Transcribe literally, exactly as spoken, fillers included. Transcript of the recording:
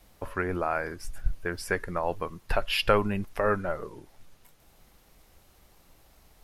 Self-Realized, their second album, Touchstone Inferno.